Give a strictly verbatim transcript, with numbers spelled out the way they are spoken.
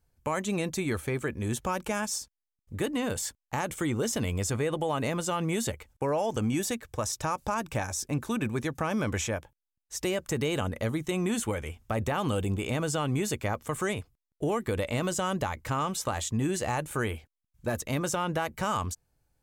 Barging into your favorite news podcasts? Good news. Ad-free listening is available on Amazon Music for all the music plus top podcasts included with your Prime membership. Stay up to date on everything newsworthy by downloading the Amazon Music app for free or go to amazon.com slash news ad free. That's amazon dot com